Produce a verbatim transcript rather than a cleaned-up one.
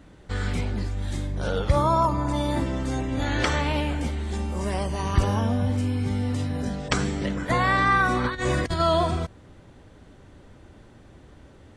Alone in the night without you, but now I know.